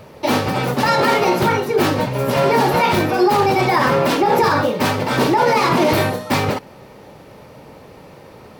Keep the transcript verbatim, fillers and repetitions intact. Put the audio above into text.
five hundred twenty-two milliseconds alone in the dark. No talking. No laughing.